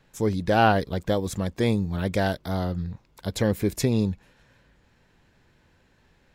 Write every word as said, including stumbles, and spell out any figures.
before he died, like that was my thing. When I got, um, I turned fifteen,